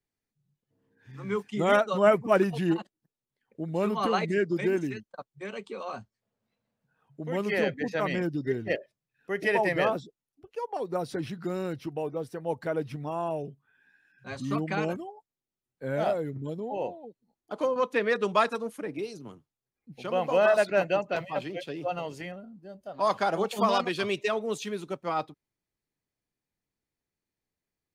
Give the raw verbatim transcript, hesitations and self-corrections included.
Meu querido, não é, não é paridinho. O mano tem um medo dele. Aqui, ó. O mano tem um puta medo dele. Por que ele tem medo? Porque o Baldasso é gigante, o Baldasso tem uma cara de mal. É só e o cara. Mano, é, ah, e o mano... Pô, mas como eu vou ter medo de um baita de um freguês, mano? O Chama Bambam o era grandão também, a gente aí. Anãozinho, né? Ó, cara, vou te falar, Benjamin, tem alguns times do campeonato